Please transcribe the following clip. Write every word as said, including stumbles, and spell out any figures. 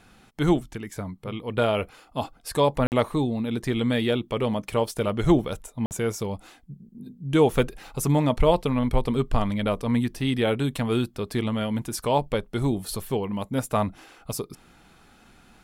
behov till exempel, och där ja, skapa en relation eller till och med hjälpa dem att kravställa behovet, om man säger så. Då för att, alltså många pratar om, när man pratar om upphandlingar där, att ja, men ju tidigare du kan vara ute och till och med om inte skapa ett behov så får de att nästan, alltså